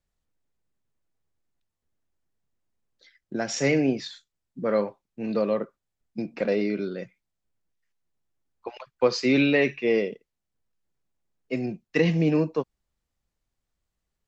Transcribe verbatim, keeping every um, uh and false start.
Las semis, bro, un dolor increíble. ¿Cómo es posible que en tres minutos